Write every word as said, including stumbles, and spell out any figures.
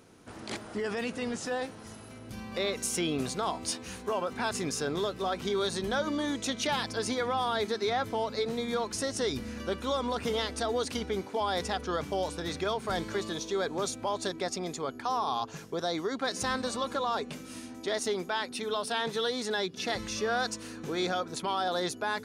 Do you have anything to say? It seems not. Robert Pattinson looked like he was in no mood to chat as he arrived at the airport in New York City. The glum-looking actor was keeping quiet after reports that his girlfriend, Kristen Stewart, was spotted getting into a car with a Rupert Sanders lookalike. Jetting back to Los Angeles in a check shirt, we hope the smile is back